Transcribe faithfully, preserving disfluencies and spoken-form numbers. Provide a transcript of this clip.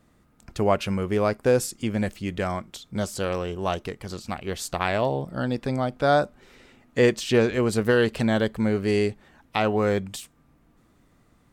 to watch a movie like this, even if you don't necessarily like it because it's not your style or anything like that. It's just, it was a very kinetic movie. I would